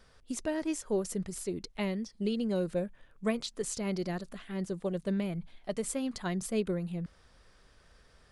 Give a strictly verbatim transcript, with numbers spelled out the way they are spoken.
He spurred his horse in pursuit and, leaning over, wrenched the standard out of the hands of one of the men, at the same time sabering him.